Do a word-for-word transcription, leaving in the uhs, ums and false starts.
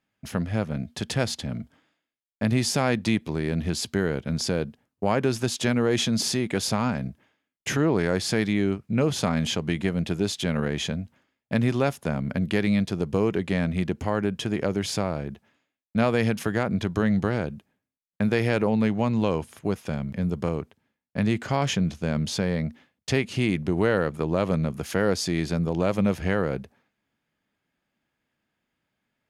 from heaven to test him. And he sighed deeply in his spirit and said, Why does this generation seek a sign? Truly, I say to you, no sign shall be given to this generation. And he left them, and getting into the boat again, he departed to the other side. Now they had forgotten to bring bread, and they had only one loaf with them in the boat. And he cautioned them, saying, Take heed, beware of the leaven of the Pharisees and the leaven of Herod.